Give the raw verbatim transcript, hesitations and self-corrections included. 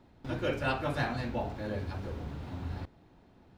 ถ้าเกิดจะรับกาแฟอะไรบอกได้เลยครับเดี๋ยวผม